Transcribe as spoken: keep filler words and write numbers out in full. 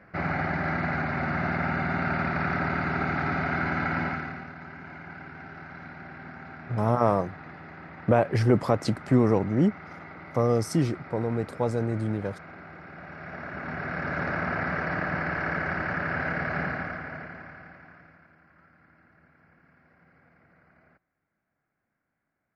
Ah, bah, je le pratique plus aujourd'hui. Enfin, si, j'ai- pendant mes trois années d'université.